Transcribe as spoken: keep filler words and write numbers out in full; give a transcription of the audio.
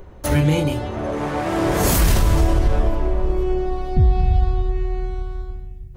remaining.